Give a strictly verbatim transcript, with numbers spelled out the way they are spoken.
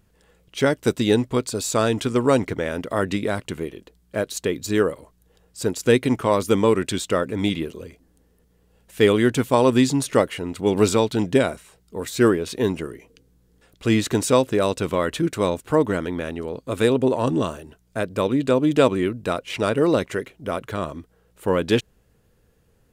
Check that the inputs assigned to the run command are deactivated at state zero, since they can cause the motor to start immediately. Failure to follow these instructions will result in death or serious injury. Please consult the Altivar two twelve programming manual available online at w w w dot schneider electric dot com for additional